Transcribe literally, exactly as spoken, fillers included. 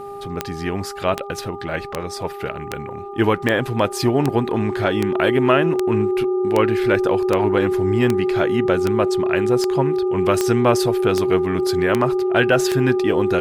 Automatisierungsgrad als vergleichbare Softwareanwendung. Ihr wollt mehr Informationen rund um K I im Allgemeinen und wollt euch vielleicht auch darüber informieren, wie K I bei Simba zum Einsatz kommt und was Simba Software so revolutionär macht. All das findet ihr unter